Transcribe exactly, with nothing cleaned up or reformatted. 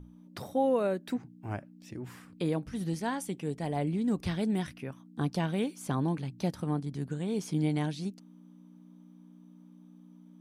trop euh, tout. Ouais, c'est ouf. Et en plus de ça, c'est que t'as la Lune au carré de Mercure. Un carré, c'est un angle à quatre-vingt-dix degrés et c'est une énergie